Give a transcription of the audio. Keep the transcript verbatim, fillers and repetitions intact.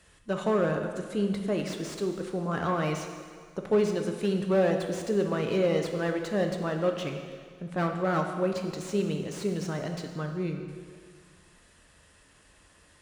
The horror of the fiend face was still before my eyes. The poison of the fiend words was still in my ears when I returned to my lodging and found Ralph waiting to see me as soon as I entered my room.